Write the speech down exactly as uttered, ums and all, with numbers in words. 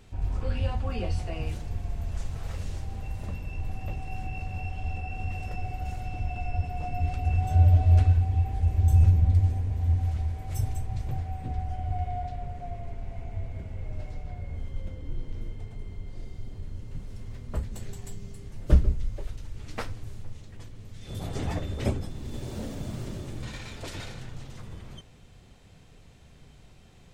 Põhja puiestee.